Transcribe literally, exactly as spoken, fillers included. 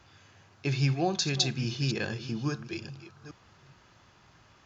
If he wanted to be here, he would be.